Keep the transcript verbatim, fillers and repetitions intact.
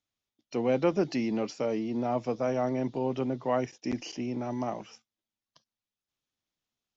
Dywedodd y dyn wrtha i na fyddai angen bod yn y gwaith dydd Llun a Mawrth.